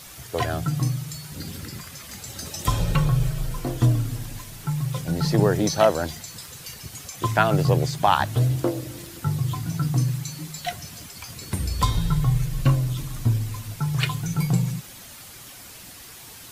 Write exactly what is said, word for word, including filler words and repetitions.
Go down. And you see where he's hovering. He found his little spot.